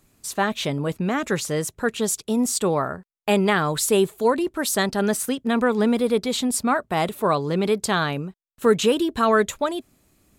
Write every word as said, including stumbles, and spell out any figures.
satisfaction with mattresses purchased in-store. And now save forty percent on the Sleep Number limited edition smart bed for a limited time. For J D Power twenty